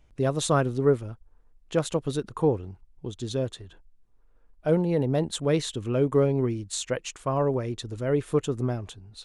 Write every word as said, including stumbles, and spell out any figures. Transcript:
The other side of the river, just opposite the cordon, was deserted. Only an immense waste of low-growing reeds stretched far away to the very foot of the mountains.